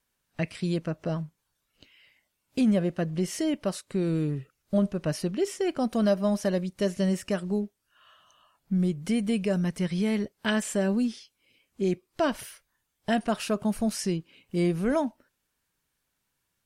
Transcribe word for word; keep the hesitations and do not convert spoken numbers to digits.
a crié papa. Il n'y avait pas de blessés parce que on ne peut pas se blesser quand on avance à la vitesse d'un escargot. Mais des dégâts matériels, ah ça oui, et paf, un pare-choc enfoncé, et vlan,